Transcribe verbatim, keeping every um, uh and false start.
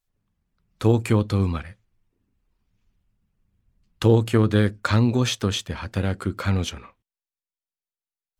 東京と生まれ、東京で看護師として働く彼女の